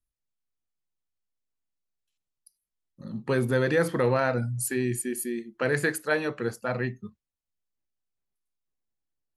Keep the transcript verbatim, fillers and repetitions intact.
Pues deberías probar. Sí, sí, sí. Parece extraño, pero está rico.